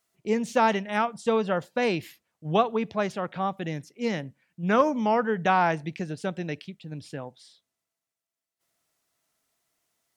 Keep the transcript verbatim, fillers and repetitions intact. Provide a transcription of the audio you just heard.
inside and out, so is our faith, what we place our confidence in. No martyr dies because of something they keep to themselves.